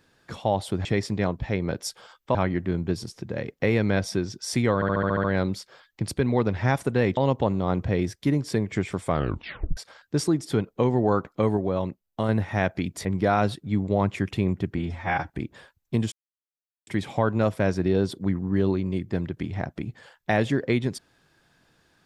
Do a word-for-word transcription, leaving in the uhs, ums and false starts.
costs with chasing down payments for how you're doing business today. A M Ss, C R Ms can spend more than half the day following up on non-pays, getting signatures for phone. This leads to an overworked, overwhelmed, unhappy team. And guys, you want your team to be happy. Industry is hard enough as it is. We really need them to be happy. As your agents